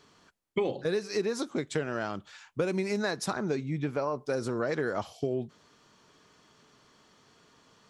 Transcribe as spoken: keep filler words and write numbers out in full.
Cool. It is. It is a quick turnaround. But I mean, in that time, though, you developed as a writer a whole